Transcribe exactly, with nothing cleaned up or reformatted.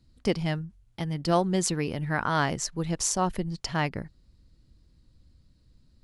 at him, and the dull misery in her eyes would have softened a tiger.